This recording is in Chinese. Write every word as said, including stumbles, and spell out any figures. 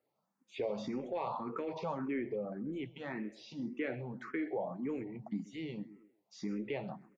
小型化和高效率的逆变器电路推广用于笔记型电脑。